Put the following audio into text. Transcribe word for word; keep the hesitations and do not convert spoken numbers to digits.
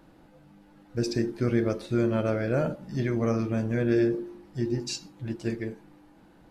Beste iturri batzuen arabera, hiru graduraino ere irits liteke.